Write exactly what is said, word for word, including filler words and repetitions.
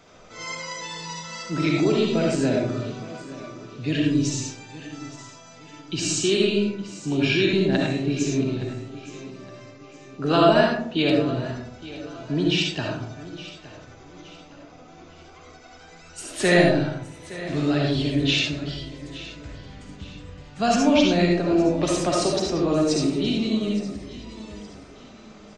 Григорий Борзенко. Вернись. Из серии «Мы жили на этой земле». Глава первая. Мечта. Сцена была ее мечтой. Возможно, этому поспособствовало телевидение.